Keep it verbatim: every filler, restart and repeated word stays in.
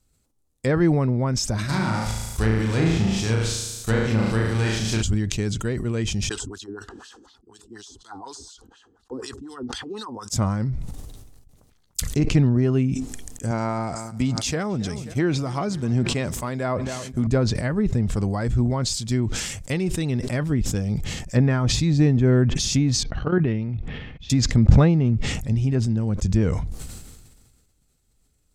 everyone wants to have great relationships, great, you know, great relationships with your kids, great relationships with your with your spouse. But if you're in pain all the time, it can really uh, be challenging. Here's the husband who can't find out, who does everything for the wife, who wants to do anything and everything, and now she's injured, she's hurting, she's complaining, and he doesn't know what to do.